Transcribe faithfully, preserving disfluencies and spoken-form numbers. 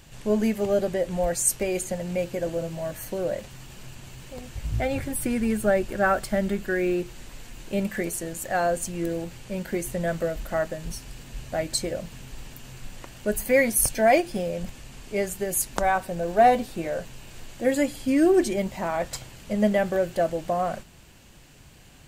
will leave a little bit more space and make it a little more fluid. And you can see these like about ten degree increases as you increase the number of carbons by two. What's very striking is this graph in the red here. There's a huge impact in the number of double bonds.